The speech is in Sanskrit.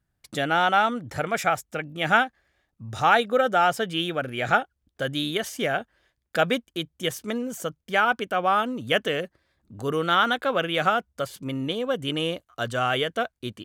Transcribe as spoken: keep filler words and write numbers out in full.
जनानां धर्मशास्त्रज्ञः भाय्गुरदासजीवर्यः तदीयस्य कबित् इत्यस्मिन् सत्यापितवान् यत् गुरुनानकवर्यः तस्मिन्नेव दिने अजायत इति।